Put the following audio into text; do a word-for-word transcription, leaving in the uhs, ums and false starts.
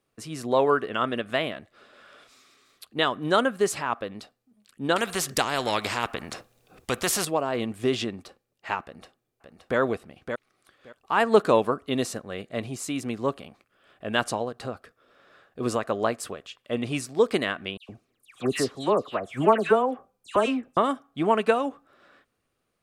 He's lowered and I'm in a van. Now, none of this happened. None of this dialogue happened, but this is what I envisioned happened. Bear with me. Bear. I look over innocently and he sees me looking, and that's all it took. It was like a light switch, and he's looking at me with this look like, you want to go, buddy? Huh? You want to go?